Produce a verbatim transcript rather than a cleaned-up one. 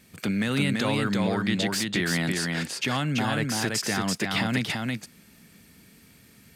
The Million, the million Dollar Mortgage, mortgage experience. experience. John Maddox sits down with the accounting